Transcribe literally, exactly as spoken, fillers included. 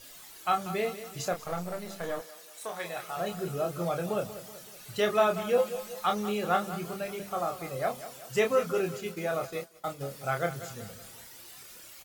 आं बे हिसाब खालामग्रानि सायाव सहायनो हानाय गोहोआ गोमादोंमोन जेब्ला बियो आंनि रां दिहुननायनि फाला फैनायाव जेबो गोरोन्थि गैयालासे आंनो रागा दिन्थिदोंमोन।